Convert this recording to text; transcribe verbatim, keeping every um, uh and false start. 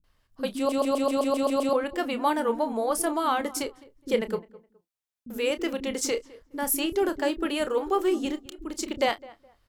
ஐயோ, ஒழுக்க விமானம் ரொம்ப மோசமா ஆடுச்சு. எனக்கு வேர்த்து விட்டுடுச்சு. நான் சீட்டோட கைப்பிடிய ரொம்பவே இறுக்கி பிடிச்சுக்கிட்டேன்.